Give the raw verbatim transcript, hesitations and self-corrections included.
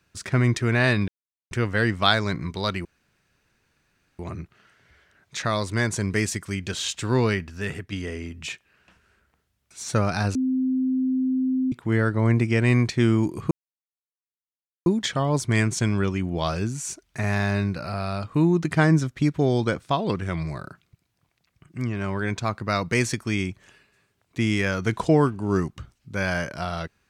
was coming to an end, to a very violent and bloody one. Charles Manson basically destroyed the hippie age. So as we are going to get into who, who Charles Manson really was and uh, who the kinds of people that followed him were. You know, we're going to talk about basically the uh, the core group that uh,